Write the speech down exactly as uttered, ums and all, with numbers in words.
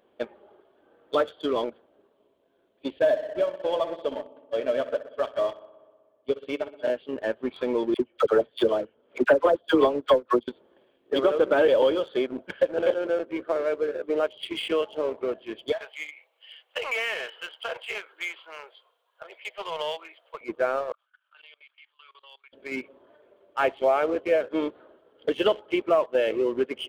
Life's too long. He said, you have a fall out with someone, or you know, you have to crack off. You'll see that person every single week for the rest of your life. He said, life's too long, don't grudges. You've got to bury it, or you'll see them. no, no, no, no, you can't, I mean, life's too short to hold grudges. Yeah. The thing is, there's plenty of reasons. I mean, people don't always put you down. And there'll be people who will always be eye to eye with you. Mm. There's enough people out there who'll ridicule